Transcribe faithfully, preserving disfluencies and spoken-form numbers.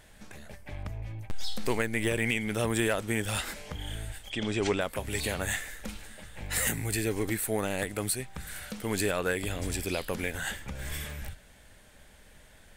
तो मैं इतनी गहरी नींद में था, मुझे याद भी नहीं था कि मुझे वो लैपटॉप लेके आना है। मुझे जब अभी फ़ोन आया एकदम से, तो मुझे याद आया कि हाँ मुझे तो लैपटॉप लेना है।